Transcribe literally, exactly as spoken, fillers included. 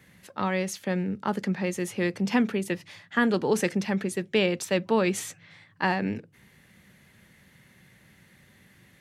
arias from other composers who are contemporaries of Handel, but also contemporaries of Beard. So Beuys, um,